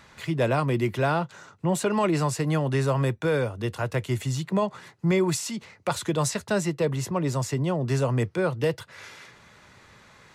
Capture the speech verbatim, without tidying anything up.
crie d'alarme et déclare « Non seulement les enseignants ont désormais peur d'être attaqués physiquement, mais aussi parce que dans certains établissements, les enseignants ont désormais peur d'être